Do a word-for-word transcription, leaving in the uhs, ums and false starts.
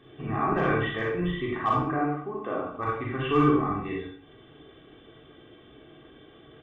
In anderen Städten steht Hamm ganz gut da, was die Verschuldung angeht.